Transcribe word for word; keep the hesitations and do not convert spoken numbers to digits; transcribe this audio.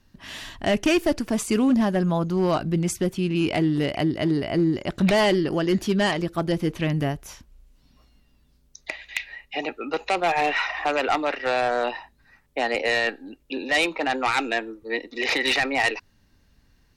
كيف تفسرون هذا الموضوع بالنسبة للإقبال والانتماء لقضية الترندات؟ يعني بالطبع هذا الأمر يعني لا يمكن أن نعمم لجميع